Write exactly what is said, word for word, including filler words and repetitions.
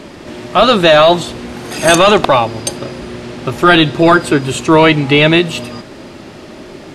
Other valves have other problems. The threaded ports are destroyed and damaged.